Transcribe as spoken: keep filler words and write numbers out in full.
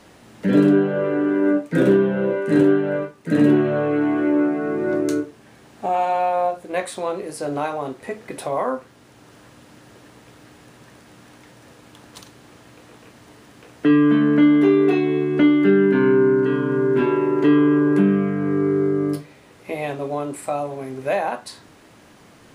Uh, the next one is a nylon pick guitar. And the one following that